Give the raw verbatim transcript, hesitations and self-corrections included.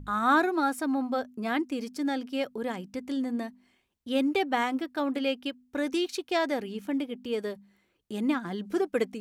ആറ് മാസം മുമ്പ് ഞാൻ തിരിച്ചു നൽകിയ ഒരു ഐറ്റത്തിൽ നിന്ന് എൻറെ ബാങ്ക് അക്കൗണ്ടിലേക്ക് പ്രതീക്ഷിക്കാതെ റീഫണ്ട് കിട്ടിയത് എന്നെ അത്ഭുതപ്പെടുത്തി.